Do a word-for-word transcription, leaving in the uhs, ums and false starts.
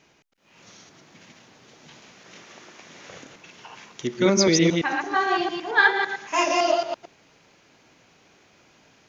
Keep going, sweetie.